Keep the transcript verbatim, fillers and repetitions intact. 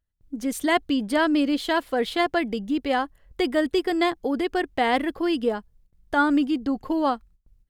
जिसलै पिज्जा मेरे शा फर्शै पर डिग्गी पेआ ते गलती कन्नै ओह्दे पर पैर रखोई गेआ तां मिगी दुख होआ।